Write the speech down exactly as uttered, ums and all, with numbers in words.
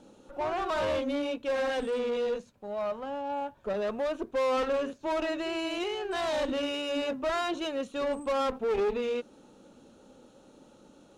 Помай, Микелис, поле, колемус полис пурвинели, бажин сюпа пурви.